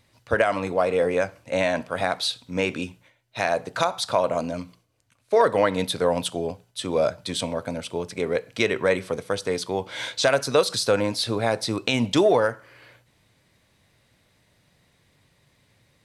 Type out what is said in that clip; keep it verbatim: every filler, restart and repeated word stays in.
predominantly white area, and perhaps maybe had the cops called on them for going into their own school to uh, do some work on their school to get re- get it ready for the first day of school. Shout out to those custodians who had to endure